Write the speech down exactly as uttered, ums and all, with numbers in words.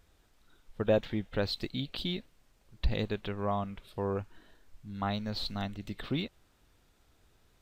For that we press the E key, rotate it around for minus ninety degree.